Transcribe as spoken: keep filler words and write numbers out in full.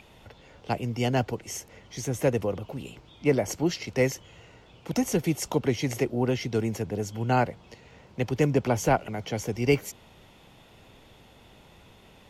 la Indianapolis și să stea de vorbă cu ei. El le-a spus, citez, puteți să fiți copleșiți de ură și dorință de răzbunare. Ne putem deplasa în această direcție.